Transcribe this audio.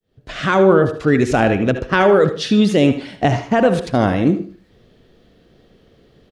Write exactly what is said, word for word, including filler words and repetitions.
power of pre-deciding, the power of choosing ahead of time